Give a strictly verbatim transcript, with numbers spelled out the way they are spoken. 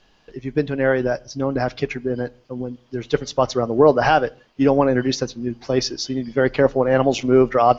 if you've been to an area that's known to have chytrid in it, and when there's different spots around the world that have it, you don't want to introduce that to new places. So you need to be very careful when animals removed or objects